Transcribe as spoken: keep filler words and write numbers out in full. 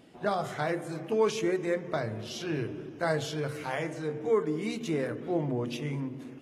让孩子多学点本事，但是孩子不理解父母亲。